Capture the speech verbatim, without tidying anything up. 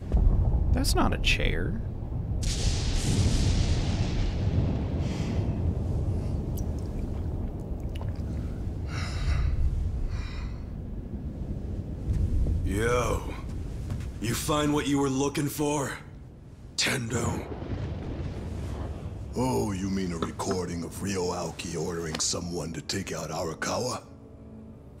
That's not a chair. Yo, you find what you were looking for? Tendo. Oh, you mean a recording of Ryo Aoki ordering someone to take out Arakawa?